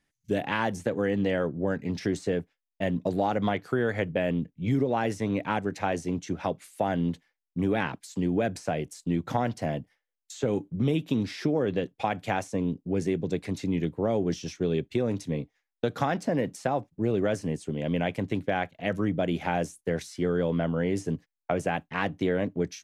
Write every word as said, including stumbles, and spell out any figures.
the ads that were in there weren't intrusive. And a lot of my career had been utilizing advertising to help fund new apps, new websites, new content. So making sure that podcasting was able to continue to grow was just really appealing to me. The content itself really resonates with me. I mean, I can think back, everybody has their serial memories. And I was at AdTheorent, which